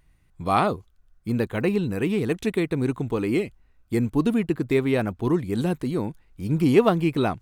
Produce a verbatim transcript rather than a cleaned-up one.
Wow! இந்த கடையில் நிறைய எலெக்ட்ரிக் ஐட்டம் இருக்கும் போலயே, என் புது வீட்டுக்கு தேவையான பொருள் எல்லாத்தையும் இங்கேயே வாங்கிக்கலாம்.